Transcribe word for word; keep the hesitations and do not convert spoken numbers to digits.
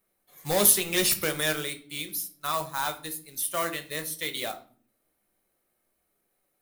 Most English Premier League teams now have this installed in their stadia.